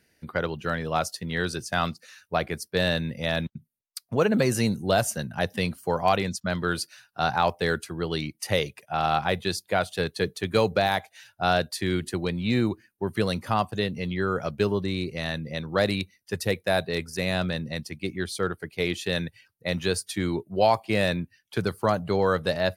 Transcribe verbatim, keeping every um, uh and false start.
incredible journey the last ten years, it sounds like it's been. And what an amazing lesson, I think, for audience members uh, out there to really take. Uh, I just, gosh, to to, to go back uh, to to when you were feeling confident in your ability and and ready to take that exam and and to get your certification, and just to walk in to the front door of the F